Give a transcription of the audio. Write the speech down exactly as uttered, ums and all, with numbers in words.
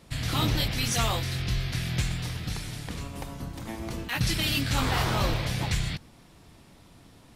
Conflict resolved. Activating combat mode.